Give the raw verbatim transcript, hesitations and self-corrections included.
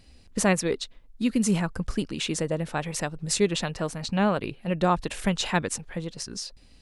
Besides which, you can see how completely she's identified herself with Monsieur de Chantel's nationality and adopted French habits and prejudices.